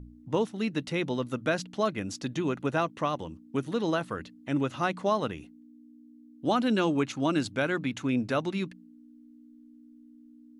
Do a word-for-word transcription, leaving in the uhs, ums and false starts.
Both lead the table of the best plugins to do it without problem, with little effort, and with high quality. Want to know which one is better between W P